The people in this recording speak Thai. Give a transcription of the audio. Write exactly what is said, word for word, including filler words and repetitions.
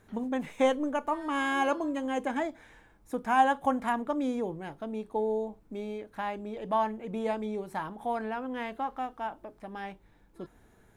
มึงเป็นเฮดมึงก็ต้องมาแล้วมึงยังไงจะให้สุดท้ายแล้วคนทำก็มีอยู่เนี่ยก็มีกูมีใครมีไอ้บอลไอ้เบียร์มีอยู่สามคนแล้วยังไงก็ก็ก็ทำไมสุด